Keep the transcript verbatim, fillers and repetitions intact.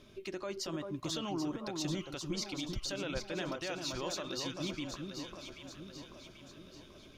riikide kaitseametniku sõnul uuritakse nüüd, kas miski viitab sellele, et Venemaa teadis või osalesid Liibi